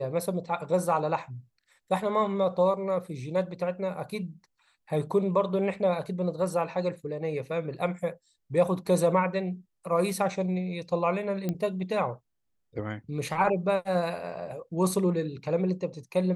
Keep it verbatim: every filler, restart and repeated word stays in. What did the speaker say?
يعني مثلا متغذى على لحم. فاحنا مهما طورنا في الجينات بتاعتنا اكيد هيكون برضو ان احنا اكيد بنتغذى على الحاجه الفلانيه، فاهم؟ القمح بياخد كذا معدن رئيس عشان يطلع لنا الانتاج بتاعه. تمام. مش عارف بقى وصلوا للكلام اللي انت بتتكلم